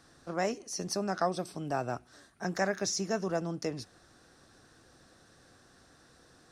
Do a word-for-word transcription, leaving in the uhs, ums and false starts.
servei sense una causa fundada, encara que siga durant un temps breu.